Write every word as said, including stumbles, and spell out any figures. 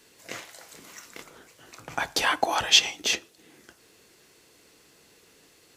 Aqui agora, gente.